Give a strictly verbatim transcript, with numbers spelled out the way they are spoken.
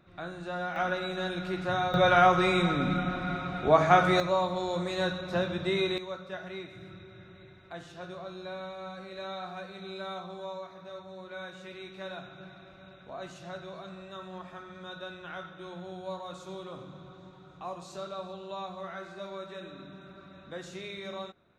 أنزل علينا الكتاب العظيم وحفظه من التبديل والتحريف. أشهد أن لا إله إلا هو وحده لا شريك له، وأشهد أن محمدًا عبده ورسوله أرسله الله عز وجل بشيرًا